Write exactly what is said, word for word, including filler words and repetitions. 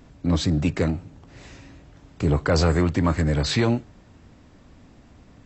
nos indican que los casas de última generación